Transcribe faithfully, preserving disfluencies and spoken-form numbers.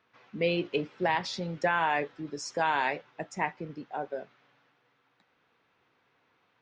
made a flashing dive through the sky, attacking the other.